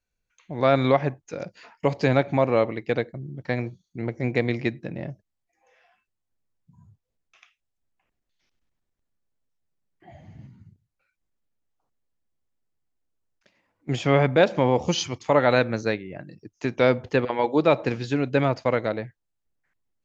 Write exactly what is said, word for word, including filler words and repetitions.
والله أنا الواحد رحت هناك مرة قبل كده، كان مكان مكان جميل جدا يعني. مش ما بحبهاش، ما بخش بتفرج عليها بمزاجي يعني، بت- بتبقى موجودة على التلفزيون قدامي هتفرج عليها.